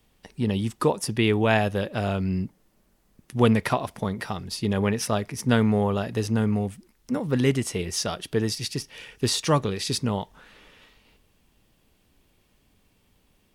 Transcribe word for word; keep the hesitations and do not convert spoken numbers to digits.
you know, you've got to be aware that um, when the cutoff point comes, you know, when it's like, it's no more like, there's no more, not validity as such, but it's just, just the struggle. It's just not,